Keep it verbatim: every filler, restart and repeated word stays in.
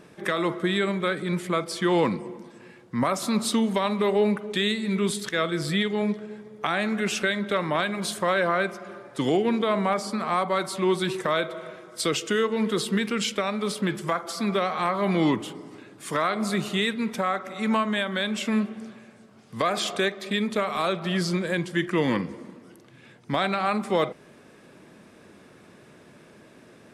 Galoppierende Inflation, Massenzuwanderung, Deindustrialisierung, eingeschränkter Meinungsfreiheit, drohender Massenarbeitslosigkeit, Zerstörung des Mittelstandes mit wachsender Armut. Fragen sich jeden Tag immer mehr Menschen, was steckt hinter all diesen Entwicklungen? Meine Antwort: